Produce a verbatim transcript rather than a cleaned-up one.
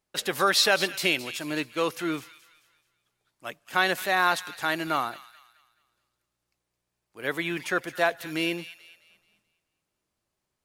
to verse seventeen, which I'm going to go through like kind of fast, but kind of not. Whatever you interpret that to mean,